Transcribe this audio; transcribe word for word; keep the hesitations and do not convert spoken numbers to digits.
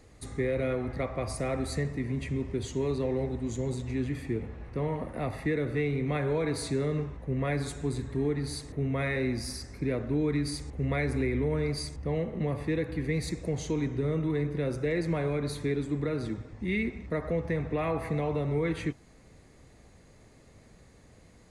Espera ultrapassar os cento e vinte mil pessoas ao longo dos onze dias de feira. Então a feira vem maior esse ano, com mais expositores, com mais criadores, com mais leilões. Então uma feira que vem se consolidando entre as dez maiores feiras do Brasil. E para contemplar o final da noite,